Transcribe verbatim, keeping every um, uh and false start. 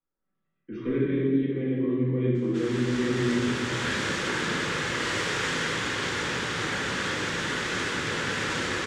Euskal Herriaren bilakaera ekonomikoaren folklore munduaren